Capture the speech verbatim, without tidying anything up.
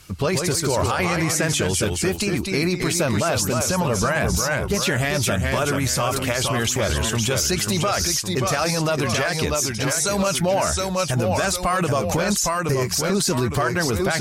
The place to score high-end essentials at fifty to eighty percent less than similar brands. Get your hands on buttery soft cashmere sweaters from just sixty bucks, Italian leather jackets, and so much more. And the best part about Quince, they exclusively partner with